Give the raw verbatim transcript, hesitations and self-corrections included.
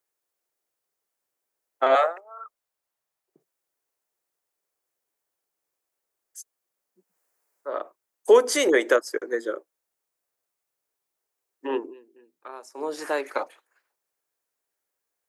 Ah,あ、高知にはいたんすよね、じゃあ。うんうんうん。ああ、その時代か。